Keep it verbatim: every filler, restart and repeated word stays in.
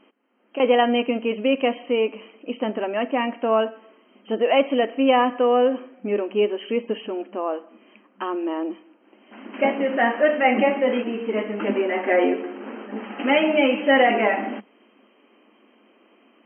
Kegyelem nékünk és békesség Istentől, a mi atyánktól, és az ő egyszülött fiától, mi Urunk Jézus Krisztusunktól. Amen. kétszázötvenkettedik ígéretünket énekeljük. Mennyei serege!